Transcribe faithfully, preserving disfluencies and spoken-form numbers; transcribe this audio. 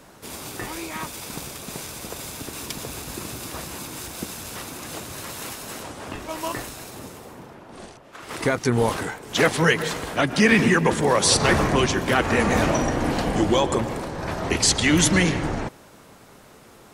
Captain Walker. Jeff Riggs, now get in here before a sniper blows your goddamn head off. You're welcome. Excuse me?